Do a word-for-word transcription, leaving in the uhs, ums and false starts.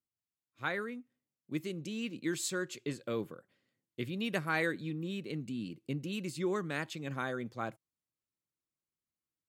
Hiring? With Indeed, your search is over. If you need to hire, you need Indeed. Indeed is your matching and hiring platform.